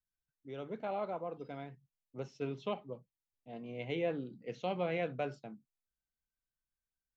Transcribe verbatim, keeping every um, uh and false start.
بيربيك على وجع برضو كمان. بس الصحبة، يعني هي ال- الصحبة هي البلسم.